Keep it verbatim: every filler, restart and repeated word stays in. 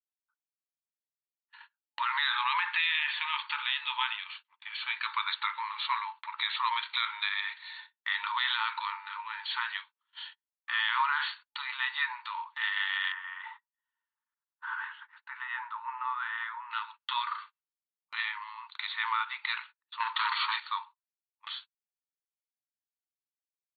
Pues mira, normalmente suelo estar leyendo varios, porque soy capaz de estar con uno solo, porque suelo mezclar de, de novela con un ensayo. Eh, ahora estoy leyendo, eh, a ver, estoy leyendo uno de un autor eh, que se llama Dicker, es un autor suizo.